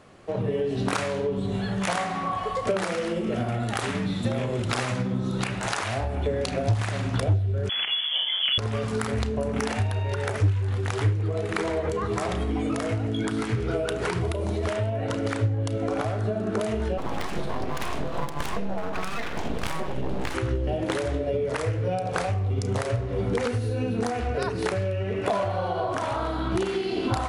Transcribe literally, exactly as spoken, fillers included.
His nose off the way down his nose goes. After that, some Jasper was on the ladder. He was Lord Hockey went to see the people stare. Tarzan went up. And when they heard the hockey, this is what they say.